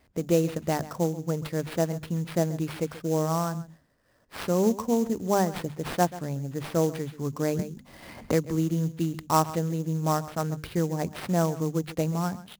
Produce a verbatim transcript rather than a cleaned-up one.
The days of that cold winter of seventeen seventy-six wore on. So cold it was that the suffering of the soldiers were great, their bleeding feet often leaving marks on the pure white snow over which they marched.